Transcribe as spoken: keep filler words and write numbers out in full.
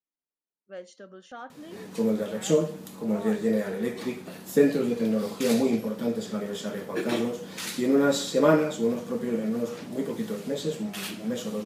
como el de Repsol, como el de General Electric, centros de tecnología muy importantes en el aniversario de Juan Carlos, y en unas semanas, o unos propios, en unos muy poquitos meses, un mes o dos,